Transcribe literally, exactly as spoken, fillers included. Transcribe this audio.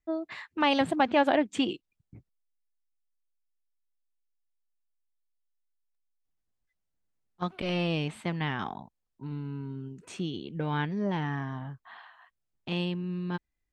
Ừ, mày làm sao mà theo dõi được chị? Ok, xem nào. Ừm, chị đoán là em